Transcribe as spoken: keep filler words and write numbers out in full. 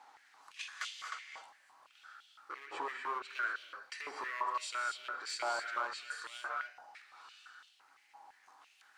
What you want to do is kind of taper off the sides, the sides nice and flat.